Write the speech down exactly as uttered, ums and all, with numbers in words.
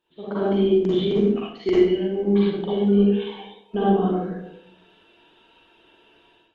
bakatije isezerano n'ubufatanye n'abantu